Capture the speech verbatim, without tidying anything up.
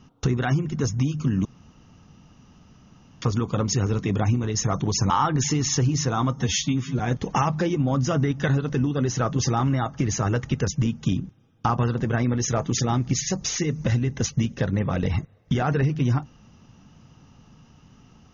तो इब्राहिम की तस्दीक फजलो करम से हजरत इब्राहिम अलैहिस्सलाम आग से सही सलामत तशरीफ लाए। तो आपका ये मौजज़ा देखकर हजरत लूत अलैहिस्सलाम ने आपकी रिसालत की तस्दीक की। आप हजरत इब्राहिम अलैहिस्सलाम की सबसे पहले तस्दीक करने वाले हैं। याद रहे कि यहाँ